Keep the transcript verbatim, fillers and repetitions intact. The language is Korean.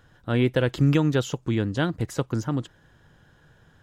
이에 따라 김경자 수석부위원장, 백석근 사무처